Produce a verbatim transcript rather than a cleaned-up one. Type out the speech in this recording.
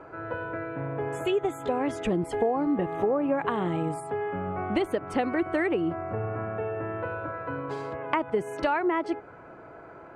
See the stars transform before your eyes this September thirtieth at the Star Magic